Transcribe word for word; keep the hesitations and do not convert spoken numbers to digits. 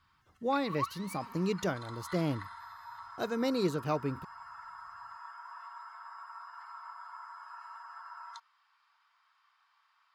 Why invest in something you don't understand? Over many years of helping